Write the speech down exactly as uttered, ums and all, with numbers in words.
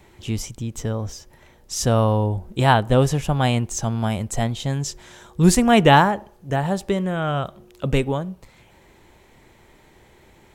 juicy details. So yeah, those are some of my some of my intentions. Losing my dad, that has been a a big one.